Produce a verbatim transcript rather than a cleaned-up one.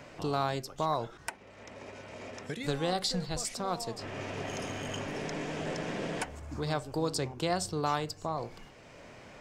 light bulb. The reaction has started. We have got a gas light bulb.